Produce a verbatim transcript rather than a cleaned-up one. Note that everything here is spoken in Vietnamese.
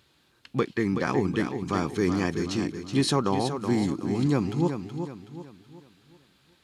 Bệnh tình đã ổn định và về nhà điều trị, nhưng sau đó vì uống nhầm thuốc